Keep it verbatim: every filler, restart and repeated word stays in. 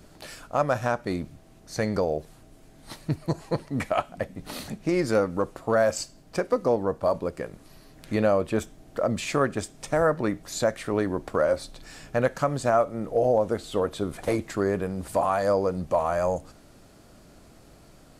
I'm a happy single guy. He's a repressed, typical Republican. You know, just, I'm sure, just terribly sexually repressed. And it comes out in all other sorts of hatred and vile and bile.